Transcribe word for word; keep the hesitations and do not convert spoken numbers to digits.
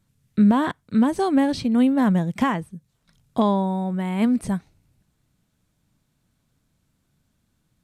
מה, מה זה אומר שינוי מהמרכז? או מהאמצע?